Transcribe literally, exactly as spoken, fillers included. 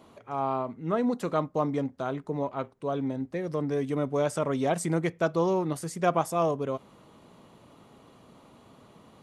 Uh, no hay mucho campo ambiental como actualmente donde yo me pueda desarrollar, sino que está todo, no sé si te ha pasado, pero